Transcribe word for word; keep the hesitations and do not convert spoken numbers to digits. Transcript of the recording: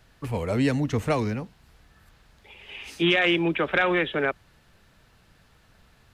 Por favor, había mucho fraude, ¿no? Y hay mucho fraude, es una